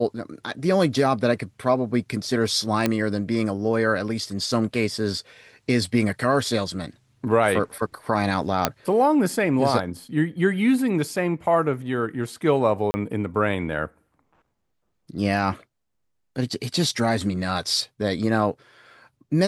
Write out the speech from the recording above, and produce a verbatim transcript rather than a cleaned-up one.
Well, the only job that I could probably consider slimier than being a lawyer, at least in some cases, is being a car salesman. Right. For, for crying out loud. It's along the same lines. It, you're you're using the same part of your, your skill level in, in the brain there. Yeah. But it, it just drives me nuts that, you know,